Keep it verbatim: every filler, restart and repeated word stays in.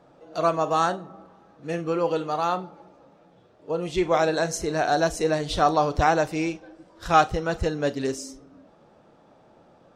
رمضان من بلوغ المرام، ونجيب على الأسئلة, الأسئلة إن شاء الله تعالى في خاتمة المجلس.